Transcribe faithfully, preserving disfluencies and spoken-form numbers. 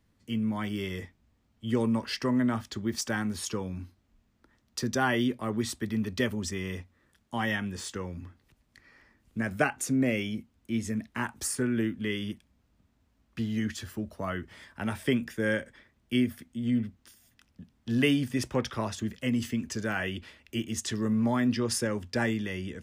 in my ear, "You're not strong enough to withstand the storm." Today, I whispered in the devil's ear, "I am the storm." Now that to me is an absolutely beautiful quote. And I think that if you leave this podcast with anything today, it is to remind yourself daily of